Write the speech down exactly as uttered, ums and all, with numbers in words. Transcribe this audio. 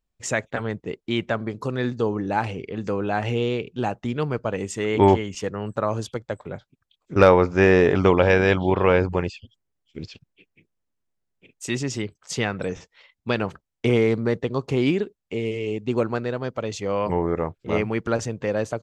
Exactamente. Y también con el doblaje. El doblaje latino me parece Uf, que hicieron un trabajo espectacular. la voz del doblaje del burro es buenísimo. Buenísimo. Sí, sí, sí, sí, Andrés. Bueno, eh, me tengo que ir. Eh, de igual manera me pareció Muy bro. eh, Va. muy placentera esta